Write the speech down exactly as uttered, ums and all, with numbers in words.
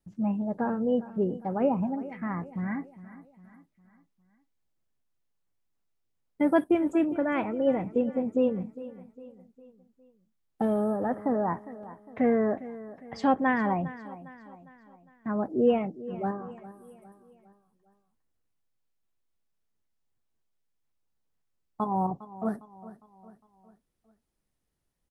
ใช่ไหมแล้วก็เอามีดกรีดแต่ว่าอย่าให้มันขาดนะเธอก็จิ้มจิ้มก็ได้เอามีดอะจิ้มจิ้มจิ้มเออแล้วเธออะเธอชอบหน้าอะไรฮาวาเอียนหรือว่าอ๋อ